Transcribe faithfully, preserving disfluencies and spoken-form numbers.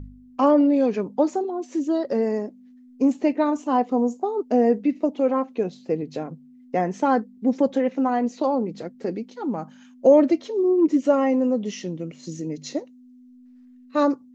Anlıyorum. O zaman size, eee, Instagram sayfamızdan, eee, bir fotoğraf göstereceğim. Yani sad bu fotoğrafın aynısı olmayacak tabii ki ama oradaki mum dizaynını düşündüm sizin için. Hem